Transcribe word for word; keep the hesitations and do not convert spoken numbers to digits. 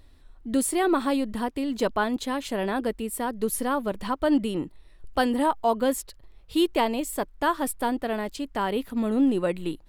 दुसऱ्या महायुद्धातील जपानच्या शरणागतीचा दुसरा वर्धापन दिन, पंधरा ऑगस्ट ही त्याने सत्ता हस्तांतरणाची तारीख म्हणून निवडली.